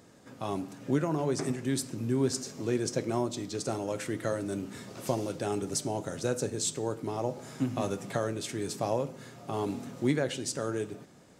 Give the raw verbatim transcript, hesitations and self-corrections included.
Um, we don't always introduce the newest, latest technology just on a luxury car and then funnel it down to the small cars. That's a historic model mm-hmm. uh, that the car industry has followed. Um, we've actually started